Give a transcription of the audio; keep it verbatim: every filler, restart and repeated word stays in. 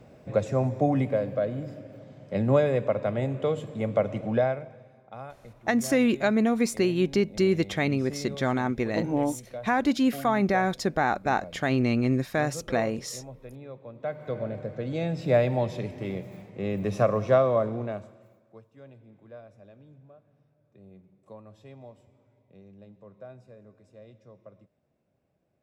Educación pública del país, en nueve departamentos y en particular. And so, I mean, obviously you did do the training with Saint John Ambulance. Mm-hmm. How did you find out about that training in the first place? Hemos tenido contacto con esta experiencia, hemos este, eh, desarrollado algunas cuestiones vinculadas a la misma, eh, conocemos eh, la importancia de lo que se ha hecho particularmente.